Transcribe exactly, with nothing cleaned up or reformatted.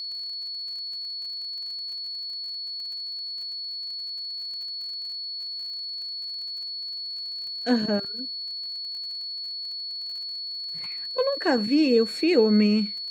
Aham. Eu nunca vi o filme.